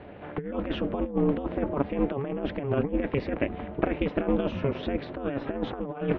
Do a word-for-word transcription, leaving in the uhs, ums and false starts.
lo que supone un doce por ciento menos que en dos mil diecisiete, registrando su sexto descenso anual